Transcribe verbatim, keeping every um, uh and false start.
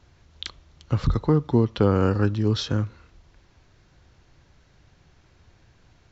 в какой год родился